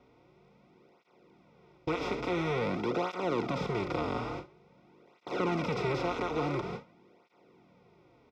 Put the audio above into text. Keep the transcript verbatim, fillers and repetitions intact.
일식계 누가 하면 어떻습니까? 그러니까 제사하라고 하는